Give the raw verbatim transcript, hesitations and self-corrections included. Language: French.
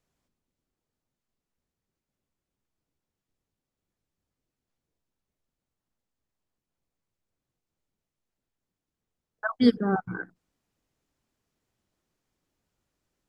Oui, bah,